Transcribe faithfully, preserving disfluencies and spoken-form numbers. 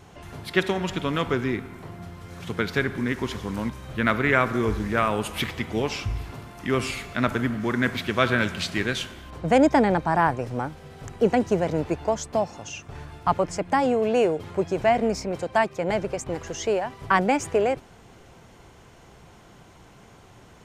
Σκέφτομαι όμως και το νέο παιδί στο Περιστέρι που είναι είκοσι χρονών για να βρει αύριο δουλειά ως ψυκτικός ή ως ένα παιδί που μπορεί να επισκευάζει ανελκυστήρες. Δεν ήταν ένα παράδειγμα, ήταν κυβερνητικός στόχος. Από τις επτά Ιουλίου που η κυβέρνηση Μητσοτάκη ανέβηκε στην εξουσία, ανέστηλε